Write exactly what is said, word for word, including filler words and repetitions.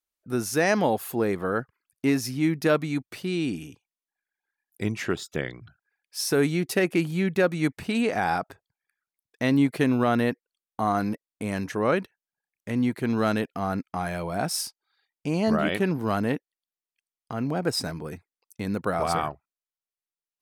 The XAML flavor is U W P. Interesting. So you take a U W P app and you can run it on Android and you can run it on iOS and right. you can run it on WebAssembly in the browser. Wow.